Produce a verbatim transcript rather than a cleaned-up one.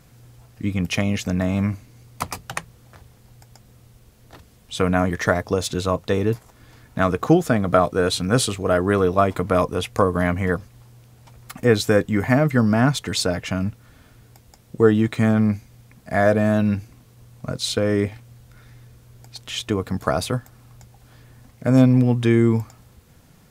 You can change the name. So now your track list is updated. Now the cool thing about this, and this is what I really like about this program here, is that you have your master section where you can add in, let's say, let's just do a compressor. And then we'll do